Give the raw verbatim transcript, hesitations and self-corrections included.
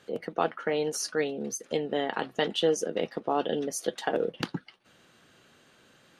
Ichabod Crane's screams in The Adventures of Ichabod and Mister Toad.